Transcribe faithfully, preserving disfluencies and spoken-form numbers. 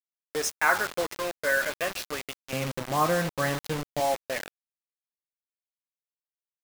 this agricultural fair eventually became the modern Brampton Fall Fair.